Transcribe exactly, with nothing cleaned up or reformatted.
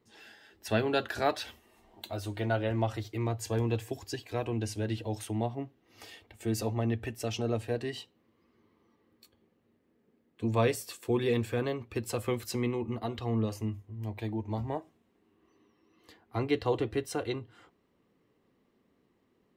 zweihundert Grad. Also generell mache ich immer zweihundertfünfzig Grad und das werde ich auch so machen. Dafür ist auch meine Pizza schneller fertig. Du weißt, Folie entfernen, Pizza fünfzehn Minuten antauen lassen. Okay, gut, mach mal. Angetaute Pizza in